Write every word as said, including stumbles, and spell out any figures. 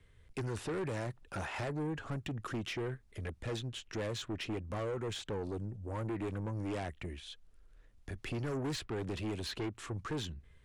In the third act, a haggard, hunted creature in a peasant's dress which he had borrowed or stolen wandered in among the actors. Peppino whispered that he had escaped from prison.